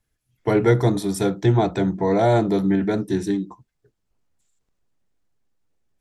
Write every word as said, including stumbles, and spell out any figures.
Vuelve con su séptima temporada en dos mil veinticinco.